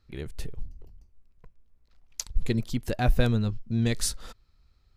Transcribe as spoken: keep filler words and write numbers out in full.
negative two. I'm going to keep the F M in the mix